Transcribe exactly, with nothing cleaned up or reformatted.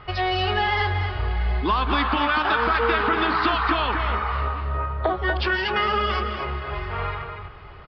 Lovely ball out the back there from the Soko.